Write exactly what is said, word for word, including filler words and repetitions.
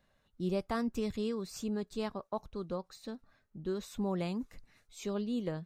Il est enterré au cimetière orthodoxe de Smolensk, sur l'île